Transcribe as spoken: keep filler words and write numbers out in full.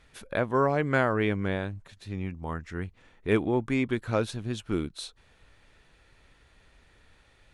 If ever I marry a man," continued Marjorie, "it will be because of his boots."